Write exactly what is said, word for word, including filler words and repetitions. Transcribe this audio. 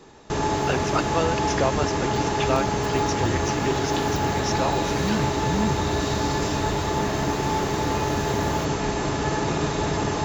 Als Anwalt des Gamers bei diesen Klagen bringt der jetzige Justizminister auf.